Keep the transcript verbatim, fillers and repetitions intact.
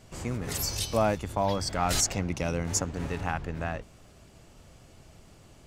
humans. But if all us gods came together and something did happen that